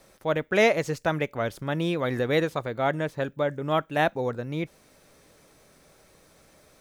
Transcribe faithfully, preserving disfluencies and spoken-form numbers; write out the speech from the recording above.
For a play, a system requires money, while the wages of a gardener's helper do not lap over the need